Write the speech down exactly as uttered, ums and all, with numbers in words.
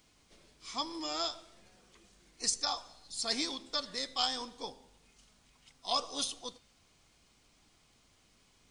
हम इसका सही उत्तर दे पाए उनको, और उस उत्तर